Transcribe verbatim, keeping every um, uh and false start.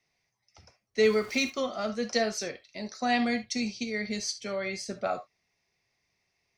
They were people of the desert and clamored to hear his stories about